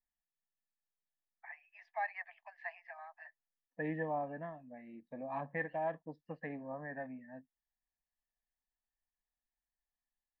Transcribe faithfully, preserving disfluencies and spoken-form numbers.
भाई इस बार ये बिल्कुल सही जवाब है। सही जवाब है ना भाई, चलो आखिरकार कुछ तो सही हुआ मेरा भी यार।